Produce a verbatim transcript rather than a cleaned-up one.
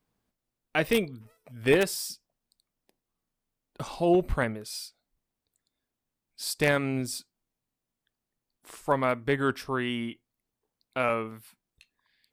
I think this whole premise stems from a bigger tree of